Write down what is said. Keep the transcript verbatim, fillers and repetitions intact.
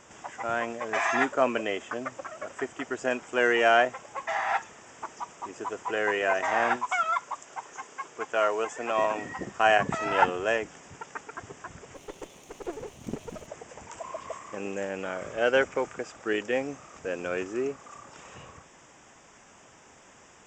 trying this new combination, a fifty percent Flareii. These are the Flareii hands with our Wilsonong high action yellow leg. And then our other focus breeding, the Noisy.